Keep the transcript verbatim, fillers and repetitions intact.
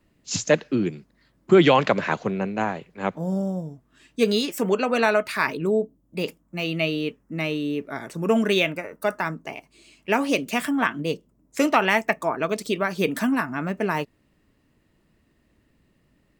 เซตอื่นเพื่อย้อนกลับมาหาคนนั้นได้นะครับโอ้อย่างนี้สมมุติเราเวลาเราถ่ายรูปเด็กในในในสมมุติโรงเรียนก็ก็ตามแต่แล้วเห็นแค่ข้างหลังเด็กซึ่งตอนแรกแต่ก่อนเราก็จะคิดว่าเห็นข้างหลังอ่ะไม่เป็นไร